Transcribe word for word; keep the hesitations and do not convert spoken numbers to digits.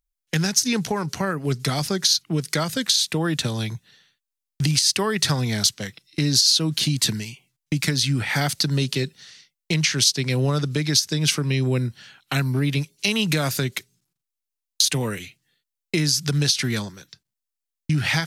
And that's the important part with Gothic's, with Gothic's storytelling. The storytelling aspect is so key to me because you have to make it interesting. And one of the biggest things for me when I'm reading any Gothic story is the mystery element. You have